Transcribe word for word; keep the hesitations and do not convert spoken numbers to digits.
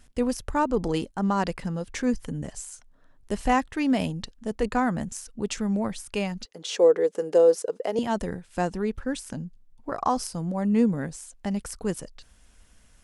There was probably a modicum of truth in this. The fact remained that the garments, which were more scant and shorter than those of any other feathery person, were also more numerous and exquisite.